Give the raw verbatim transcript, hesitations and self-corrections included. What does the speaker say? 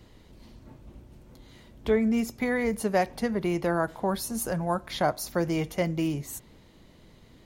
During these periods of activity there are courses and workshops for the attendees.